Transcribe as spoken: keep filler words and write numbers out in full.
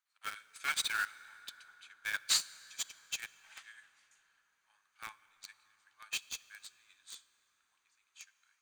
So first area I want to talk to you about is just your general view on the Parliament executive relationship as it is, and what you think it should be.